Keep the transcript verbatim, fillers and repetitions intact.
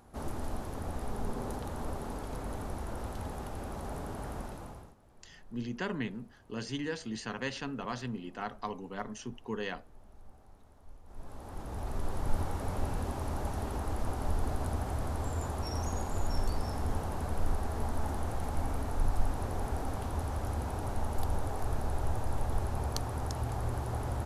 Militarment, les illes li serveixen de base militar al govern sud-coreà.